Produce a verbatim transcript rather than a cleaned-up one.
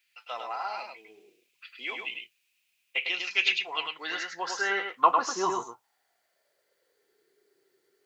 lá no filme é que eles ficam te empurrando coisas que você não precisa.